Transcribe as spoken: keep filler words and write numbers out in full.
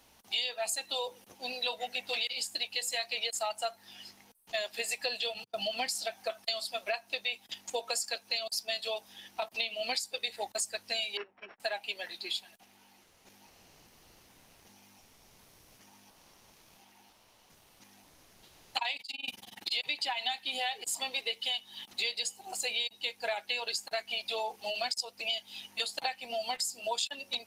ये वैसे तो उन लोगों की तो ये इस तरीके से है कि ये साथ साथ फिजिकल जो मूवमेंट्स रख करते हैं उसमें ब्रेथ पे भी फोकस करते हैं, उसमें जो अपनी मूवमेंट्स पे भी फोकस करते हैं। ये एक तरह की मेडिटेशन है। ताई ची ये भी चाइना की है। इसमें भी देखें ये जिस तरह से ये इनके कराटे और इस तरह की जो मूवमेंट्स होती हैं, ये उस तरह की मूवमेंट्स मोशन इन